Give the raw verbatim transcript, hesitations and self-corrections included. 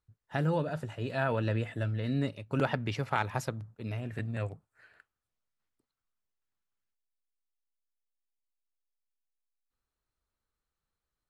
هل هو بقى في الحقيقة ولا بيحلم؟ لأن كل واحد بيشوفها على حسب النهاية اللي في دماغه.